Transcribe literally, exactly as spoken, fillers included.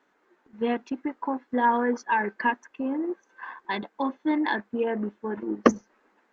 Their typical flowers are catkins and often appear before leaves.